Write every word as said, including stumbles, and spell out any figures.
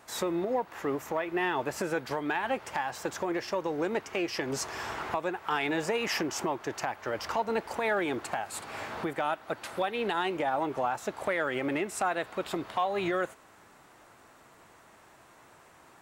Some more proof right now. This is a dramatic test that's going to show the limitations of an ionization smoke detector. It's called an aquarium test. We've got a twenty-nine gallon glass aquarium, and inside I've put some polyurethane